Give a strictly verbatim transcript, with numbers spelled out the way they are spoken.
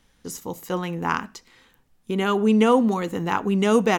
just fulfilling that. You know, we know more than that. We know better